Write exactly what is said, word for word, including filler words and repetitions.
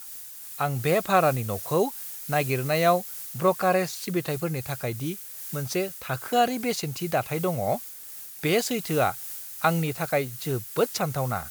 आं बे भारानि न'खौ नागिरनायाव ब्रकारेज सिबिथाइफोरनि थाखाय दि मोनसे थाखोआरि बेसेनथि दाथाय दङ, बे सैथोआ आंनि थाखाय जोबोद सानथावना!